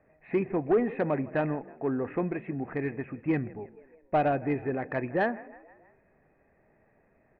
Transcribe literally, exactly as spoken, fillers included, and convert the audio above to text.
Se hizo buen samaritano con los hombres y mujeres de su tiempo, para desde la caridad